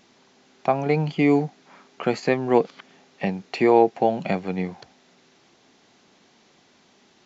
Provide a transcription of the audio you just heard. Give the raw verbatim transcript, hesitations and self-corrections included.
Tanglin Hill Crescent Road and Tiong Poh Avenue